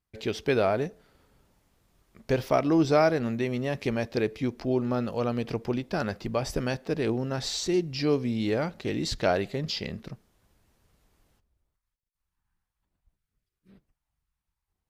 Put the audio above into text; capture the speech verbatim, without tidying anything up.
vecchio ospedale. Per farlo usare non devi neanche mettere più pullman o la metropolitana, ti basta mettere una seggiovia che li scarica in centro.